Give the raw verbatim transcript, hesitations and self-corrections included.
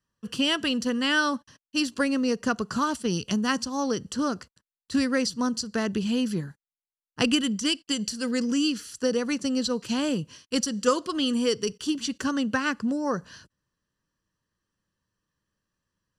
camping to now he's bringing me a cup of coffee, and that's all it took to erase months of bad behavior. I get addicted to the relief that everything is okay. It's a dopamine hit that keeps you coming back more.